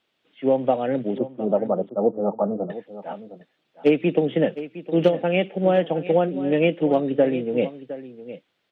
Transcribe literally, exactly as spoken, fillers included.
지원 방안을 모두 부른다고 말했다고 백악관은 전했습니다. 에이피통신은 수정상의 통화에 정통한 익명의 두 관계자를 인용해